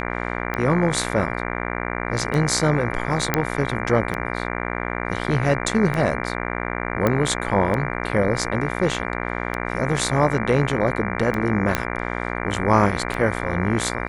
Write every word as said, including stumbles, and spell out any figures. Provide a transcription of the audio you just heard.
He almost felt, as in some impossible fit of drunkenness, that he had two heads. One was calm, careless, and efficient. The other saw the danger like a deadly map, was wise, careful, and useless.